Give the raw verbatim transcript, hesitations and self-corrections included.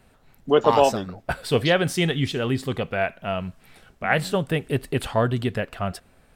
With a awesome. bald eagle. So if you haven't seen it, you should at least look up that. Um, but I just don't think it's it's hard to get that content.